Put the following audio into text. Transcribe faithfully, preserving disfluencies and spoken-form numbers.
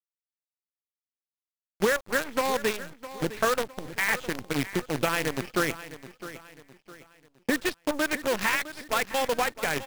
Where, where's all the maternal compassion for these people dying in the street? They're just political hacks like all the white guys